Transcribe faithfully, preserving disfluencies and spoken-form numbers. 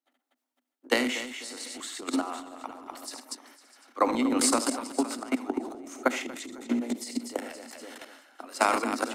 Déšť se spustil náhle a hladce. Proměnil slzy a pot na jeho rukou v kaši připomínající déšť, ale zároveň začal